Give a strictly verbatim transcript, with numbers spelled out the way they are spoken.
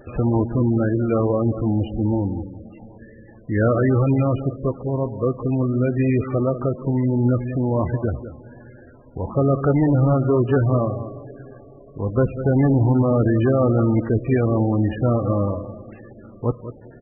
تموتن إلا وأنتم مسلمون. يا أيها الناس اتقوا ربكم الذي خلقكم من نفس واحدة وخلق منها زوجها وبث منهما رجالا كثيرا ونساء